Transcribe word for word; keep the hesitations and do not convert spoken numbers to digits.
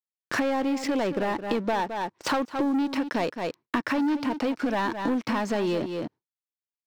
आखायारि सोलायग्रा एबा साउथप'नि थाखाय आखाइनि थाथायफोरा उल्था जायो।